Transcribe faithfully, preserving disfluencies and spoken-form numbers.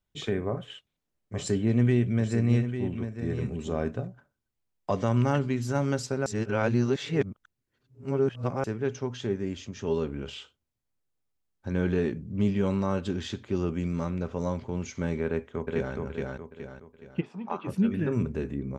şey var. İşte yeni bir medeniyet bulduk diyelim uzayda. Adamlar bizden mesela ilerliyor. Daha bile çok şey değişmiş olabilir. Hani öyle milyonlarca ışık yılı bilmem ne falan konuşmaya gerek yok yani. Yok yani. Yok yani. Kesinlikle, kesinlikle. Anlatabildim mi dediğimi?